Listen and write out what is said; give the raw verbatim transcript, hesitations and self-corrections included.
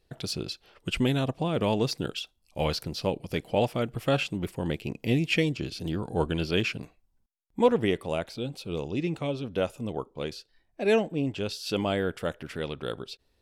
practices, which may not apply to all listeners. Always consult with a qualified professional before making any changes in your organization. Motor vehicle accidents are the leading cause of death in the workplace, and I don't mean just semi or tractor trailer drivers.